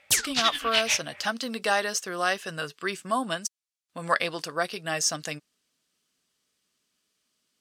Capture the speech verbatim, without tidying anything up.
looking out for us and attempting to guide us through life in those brief moments when we're able to recognize something